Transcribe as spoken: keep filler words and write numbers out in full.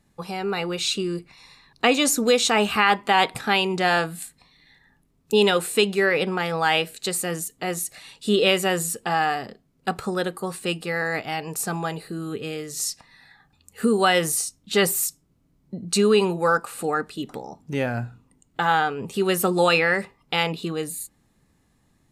him. I wish he, I just wish I had that kind of, you know, figure in my life, just as, as he is as a, a political figure and someone who is, who was just doing work for people. Yeah. Um, he was a lawyer and he was